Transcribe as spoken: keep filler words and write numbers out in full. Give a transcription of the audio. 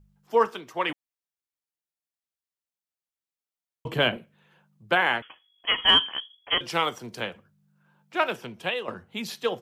Fourth and twenty. Okay, back. Jonathan Taylor. Jonathan Taylor, he's still